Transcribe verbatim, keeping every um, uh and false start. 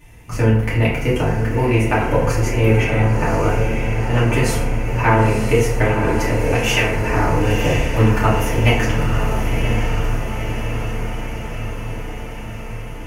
So I'm connected, like all these black boxes here are sharing power, and I'm just powering this brain motor that's sharing power with the one you can't see next to me.